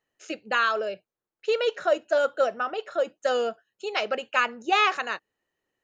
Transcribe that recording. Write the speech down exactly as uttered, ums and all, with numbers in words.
สิบ ดาวเลย พี่ไม่เคยเจอ เกิดมาไม่เคยเจอที่ไหนบริการแย่ขนาด